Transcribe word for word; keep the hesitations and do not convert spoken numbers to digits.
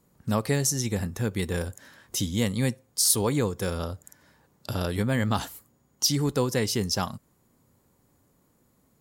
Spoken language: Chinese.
然后 K 二 是一个很特别的体验，因为所有的呃原班人马几乎都在线上。